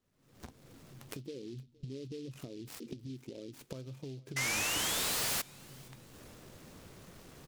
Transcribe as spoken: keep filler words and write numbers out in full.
Today, Melville House is utilised by the whole community.